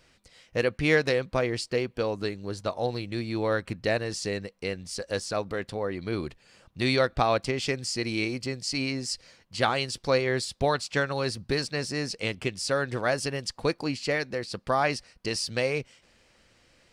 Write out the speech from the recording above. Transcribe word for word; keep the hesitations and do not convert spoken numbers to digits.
It appeared the Empire State Building was the only New York denizen in a celebratory mood. New York politicians, city agencies, Giants players, sports journalists, businesses, and concerned residents quickly shared their surprise, dismay,